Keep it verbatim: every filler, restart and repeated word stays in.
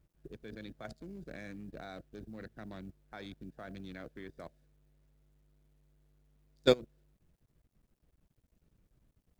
if there's any questions, and uh, there's more to come on how you can try Minion out for yourself. So